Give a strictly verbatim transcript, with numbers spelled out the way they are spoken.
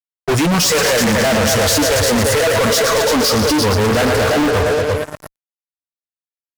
Pudimos ser remunerados y así pertenecer al Consejo Consultivo de Urantia.